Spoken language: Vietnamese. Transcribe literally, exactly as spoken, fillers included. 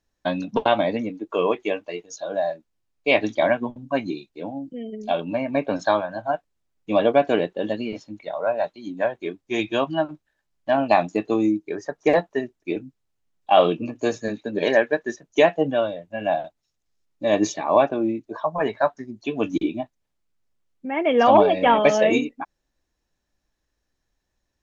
à, ba mẹ tôi nhìn tôi cười quá trời, tại vì thực sự là cái gà xương chậu nó cũng không có gì, kiểu Ừ. ừ, mấy mấy tuần sau là nó hết. Nhưng mà lúc đó tôi lại tưởng là cái gà xương chậu đó là cái gì đó kiểu ghê gớm lắm, nó làm cho tôi kiểu sắp chết, tôi kiểu ừ tôi tôi, tôi nghĩ là lúc đó tôi sắp chết tới nơi rồi. nên là nên là tôi sợ quá, tôi tôi khóc quá thì khóc, tôi trước bệnh viện á. Má này Xong lố nha rồi bác sĩ, trời.